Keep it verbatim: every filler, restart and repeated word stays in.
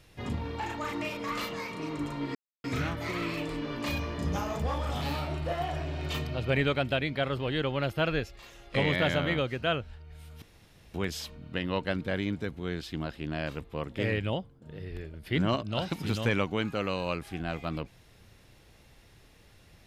Has venido cantarín, Carlos Boyero. Buenas tardes. ¿Cómo eh, estás, amigo? ¿Qué tal? Pues vengo cantarín, te puedes imaginar por qué. Eh, no, eh, en fin, no. no pues no. Te lo cuento luego al final cuando